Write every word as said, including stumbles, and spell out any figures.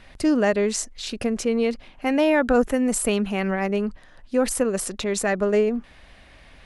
Two letters, she continued, and they are both in the same handwriting. Your solicitors, I believe.